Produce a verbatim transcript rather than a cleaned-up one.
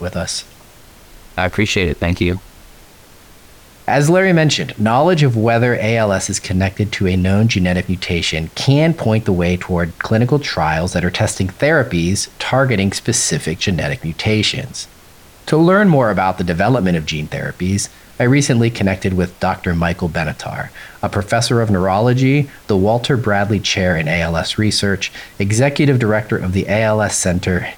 with us. I appreciate it. Thank you. As Larry mentioned, knowledge of whether A L S is connected to a known genetic mutation can point the way toward clinical trials that are testing therapies targeting specific genetic mutations. To learn more about the development of gene therapies, I recently connected with Doctor Michael Benatar, a professor of neurology, the Walter Bradley Chair in A L S Research, executive director of the A L S Center